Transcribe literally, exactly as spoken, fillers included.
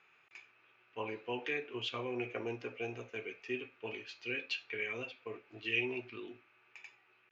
Polly Pocket usaba únicamente prendas de vestir Polly Stretch creadas por Janie Gould.